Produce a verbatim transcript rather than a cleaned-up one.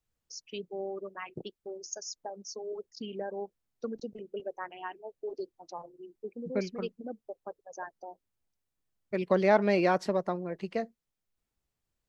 History हो, romantic हो, suspense हो, थ्रिलर हो, तो मुझे बिल्कुल बताना यार, मैं वो देखना चाहूंगी क्योंकि मुझे उसमें बिल्कुल देखने में बहुत मजा आता है। बिल्कुल यार, मैं याद से बताऊंगा, ठीक है।